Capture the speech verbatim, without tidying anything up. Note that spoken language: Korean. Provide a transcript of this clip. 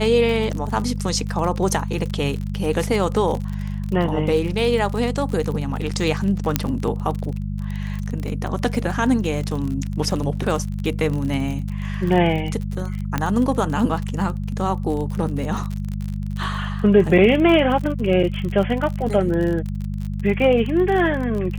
매일 뭐 삼십 분씩 걸어보자 이렇게 계획을 세워도 어, 매일매일이라고 해도 그래도 그냥 막 일주일에 한두 번 정도 하고 근데 일단 어떻게든 하는 게 좀 뭐 저는 목표였기 때문에 네. 어쨌든 안 하는 것보다 나은 것 같긴 하기도 하고 그렇네요. 근데 매일매일 하는 게 진짜 생각보다는 네. 되게 힘든